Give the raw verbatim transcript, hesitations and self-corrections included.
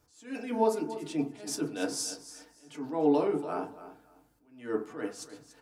Certainly wasn't teaching passiveness and to roll over when you're oppressed.